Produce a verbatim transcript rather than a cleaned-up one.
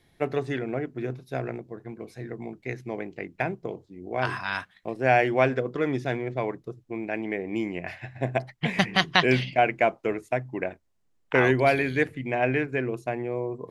otros hilos, ¿no? Y pues yo te estoy hablando, por ejemplo, Sailor Moon, que es noventa y tantos, igual. Ajá. O sea, igual de otro de mis animes favoritos es un anime de niña. Es Cardcaptor Sakura. Pero Ah, ok. igual es de finales de los años